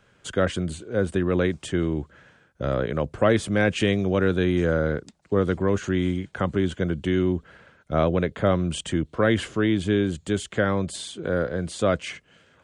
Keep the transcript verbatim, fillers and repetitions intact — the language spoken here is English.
discussions as they relate to, uh, you know, price matching. What are the uh, what are the grocery companies going to do uh, when it comes to price freezes, discounts, uh, and such?